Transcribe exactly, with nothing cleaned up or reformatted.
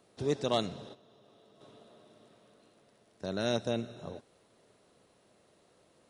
وترا ثلاثا أو